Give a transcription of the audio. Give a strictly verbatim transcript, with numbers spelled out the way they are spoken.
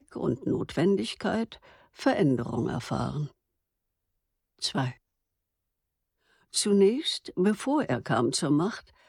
und Notwendigkeit Veränderung erfahren. zwei. Zunächst, bevor er kam zur Macht,